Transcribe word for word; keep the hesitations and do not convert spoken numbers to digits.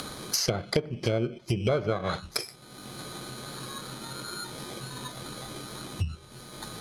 Sa capitale est Bazarak.